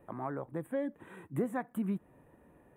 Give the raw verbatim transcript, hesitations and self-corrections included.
à l'heure des fêtes, des activités